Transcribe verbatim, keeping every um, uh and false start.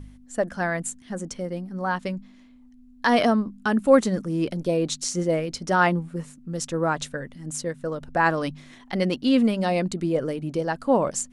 said Clarence, hesitating and laughing. "I am unfortunately engaged today to dine with Mister Rochford and Sir Philip Baddely, and in the evening I am to be at Lady Delacour's.